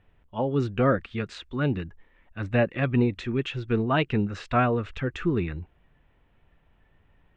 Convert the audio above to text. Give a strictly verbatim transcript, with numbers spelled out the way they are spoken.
All was dark yet splendid, as that ebony to which has been likened the style of Tertullian.